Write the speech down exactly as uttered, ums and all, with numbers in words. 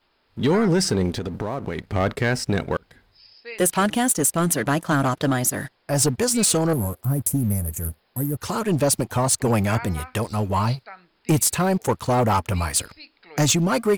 You're listening to the Broadway Podcast Network. This podcast is sponsored by Cloud Optimizer. As a business owner or I T manager, are your cloud investment costs going up and you don't know why? It's time for Cloud Optimizer. As you migrate